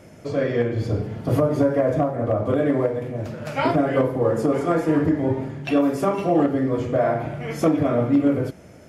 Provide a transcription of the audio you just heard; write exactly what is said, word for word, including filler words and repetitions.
Say, yeah, just a, the fuck is that guy talking about? But anyway, they kind of, they kind of go for it. So it's nice to hear people yelling some form of English back, some kind of, even if it's